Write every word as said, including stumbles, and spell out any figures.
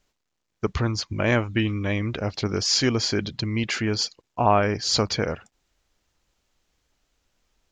The prince may have been named after the Seleucid Demetrius I Soter.